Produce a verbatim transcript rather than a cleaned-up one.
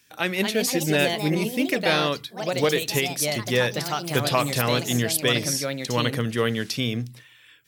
I'm interested, I'm interested in that. When you think, think about what it, what it takes, takes to get the top, the top talent in your space to want to come join your team,